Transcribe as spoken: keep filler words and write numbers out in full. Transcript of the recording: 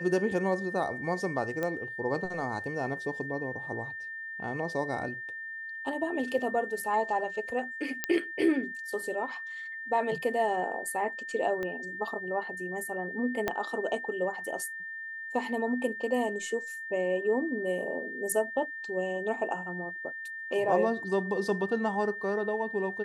ده بيخليني معظم بتاع معظم بعد كده الخروجات انا هعتمد على نفسي واخد بعض واروح لوحدي، يعني ناقص وجع قلب. انا بعمل كده برضو ساعات على فكرة. صوصي راح. بعمل كده ساعات كتير قوي، يعني بخرج لوحدي مثلا، ممكن اخرج اكل لوحدي اصلا. فاحنا ممكن كده نشوف يوم ن- نظبط ونروح الاهرامات برضو. ايه رأيك؟ خلاص ظبط ظبط لنا حوار القاهرة دوت، ولو